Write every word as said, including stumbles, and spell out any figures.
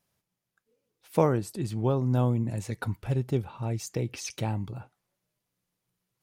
Forrest is well known as a competitive high-stakes gambler.